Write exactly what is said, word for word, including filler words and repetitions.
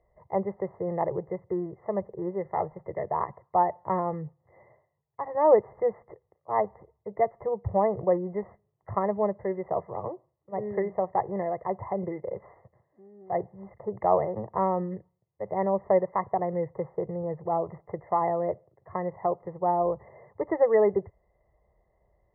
and just assumed that it would just be so much easier if I was just to go back. But um, I don't know, it's just like it gets to a point where you just kind of want to prove yourself wrong, like mm. prove yourself that, you know, like I can do this, mm. like just keep going. Um, but then also the fact that I moved to Sydney as well, just to trial it, kind of helped as well, which is a really big